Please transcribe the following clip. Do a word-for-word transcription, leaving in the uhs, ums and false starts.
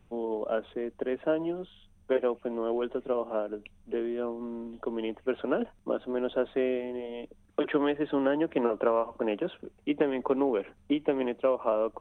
hace tres años, pero pues no he vuelto a trabajar debido a un inconveniente personal. Más o menos hace ocho meses, un año que no trabajo con ellos, y también con Uber. Y también he trabajado